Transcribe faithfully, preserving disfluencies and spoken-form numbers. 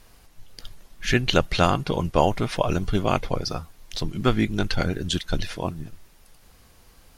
Schindler plante und baute vor allem Privathäuser, zum überwiegenden Teil in Südkalifornien.